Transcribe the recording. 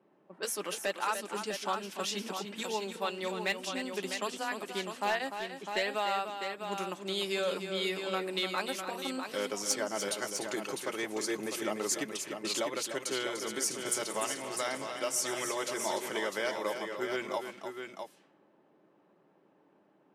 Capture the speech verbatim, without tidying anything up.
ist oder Spätabend und hier schon verschiedene Gruppierungen von jungen Menschen, würde ich schon sagen, auf jeden Fall. Ich selber wurde noch nie hier irgendwie unangenehm angesprochen. Das ist ja einer der Treffpunkte in Kupferdreh, wo es eben nicht viel anderes gibt. Ich glaube, das könnte so ein bisschen verzerrte Wahrnehmung sein, dass junge Leute immer auffälliger werden oder auch mal pöbeln.